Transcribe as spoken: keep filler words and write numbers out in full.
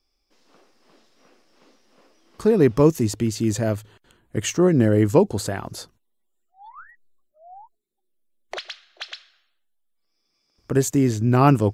Clearly, both these species have extraordinary vocal sounds. But it's these non-vocal